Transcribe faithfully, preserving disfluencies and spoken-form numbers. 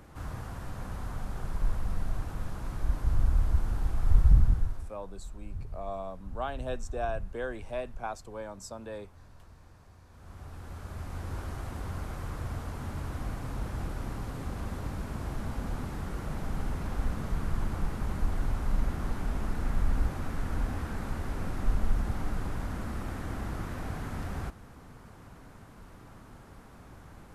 Fell this week. Um, Ryan Head's dad, Barry Head, passed away on Sunday.